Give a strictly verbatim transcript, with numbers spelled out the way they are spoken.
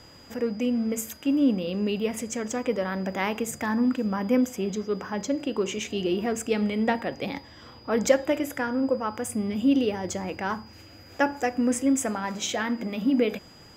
फरुद्दीन मिस्किनी ने मीडिया से चर्चा के दौरान बताया कि इस कानून के माध्यम से जो विभाजन की कोशिश की गई है उसकी हम निंदा करते हैं और जब तक इस कानून को वापस नहीं लिया जाएगा तब तक मुस्लिम समाज शांत नहीं बैठे